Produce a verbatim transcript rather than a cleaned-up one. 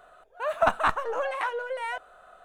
รู้แล้วรู้แล้ว